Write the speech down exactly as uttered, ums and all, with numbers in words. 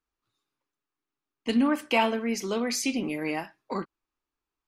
The north gallery's lower seating area, or